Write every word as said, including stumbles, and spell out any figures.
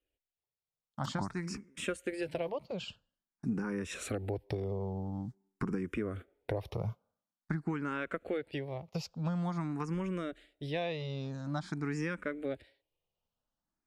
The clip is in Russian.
А сейчас ты, сейчас ты где-то работаешь? Да, я сейчас работаю, продаю пиво крафтовое. Прикольно. А какое пиво? То есть мы можем, возможно, я и наши друзья как бы